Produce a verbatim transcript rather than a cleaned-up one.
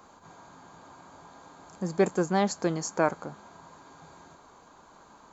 сбер ты знаешь тони старка